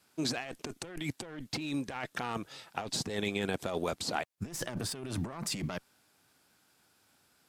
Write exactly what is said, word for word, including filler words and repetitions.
at the thirty-third team dot com, outstanding N F L website. This episode is brought to you by